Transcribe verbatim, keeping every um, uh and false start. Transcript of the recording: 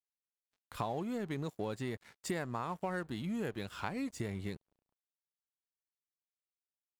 烤月饼的伙计见麻花比月饼还坚硬，